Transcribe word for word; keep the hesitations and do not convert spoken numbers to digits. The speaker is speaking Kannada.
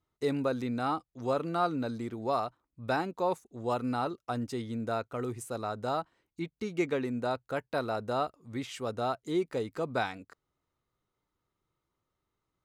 ಎಂಬಲ್ಲಿನ ವರ್ನಾಲ್ ನಲ್ಲಿರುವ ಬ್ಯಾಂಕ್ ಆಫ್ ವರ್ನಾಲ್ ಅಂಚೆಯಿಂದ ಕಳುಹಿಸಲಾದ ಇಟ್ಟಿಗೆಗಳಿಂದ ಕಟ್ಟಲಾದ ವಿಶ್ವದ ಏಕೈಕ ಬ್ಯಾಂಕ್.